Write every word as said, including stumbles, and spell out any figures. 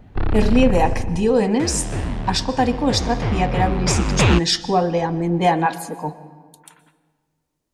Erliebeak dioenez, askotariko estrategiak erabili zituzten eskualdea mendean hartzeko.